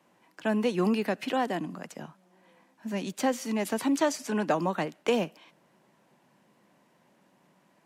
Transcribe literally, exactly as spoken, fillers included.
그런데 용기가 필요하다는 거죠. 그래서 이 차 수준에서 삼 차 수준으로 넘어갈 때